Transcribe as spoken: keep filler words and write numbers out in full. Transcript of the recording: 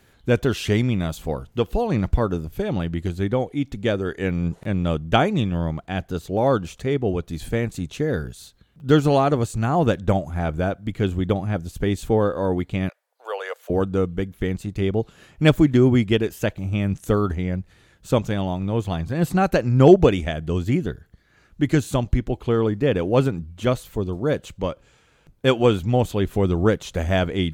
that they're shaming us for. The falling apart of the family because they don't eat together in, in the dining room at this large table with these fancy chairs. There's a lot of us now that don't have that because we don't have the space for it or we can't really afford the big fancy table. And if we do, we get it secondhand, third hand, something along those lines. And it's not that nobody had those either because some people clearly did. It wasn't just for the rich, but it was mostly for the rich to have a